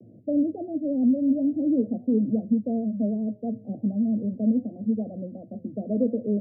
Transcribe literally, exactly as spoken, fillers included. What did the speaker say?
ตรงนี้ก็มาพยายามเลี่ยงให้อยู่ค่ะคืออย่างที่แจ้งเพราะว่าพนักงานเองก็ไม่สามารถที่จะดำเนินการตัดสินใจได้ด้วยตัวเอง